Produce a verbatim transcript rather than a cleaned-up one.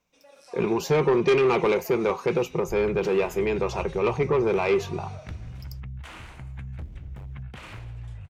El museo contiene una colección de objetos procedentes de yacimientos arqueológicos de la isla.